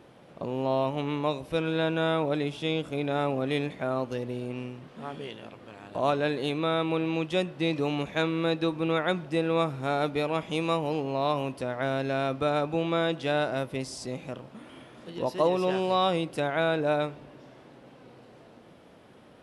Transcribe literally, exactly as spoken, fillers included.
اللهم اغفر لنا ولشيخنا وللحاضرين آمين يا رب العالمين. قال الإمام المجدد محمد بن عبد الوهاب رحمه الله تعالى: باب ما جاء في السحر. وقول الله تعالى: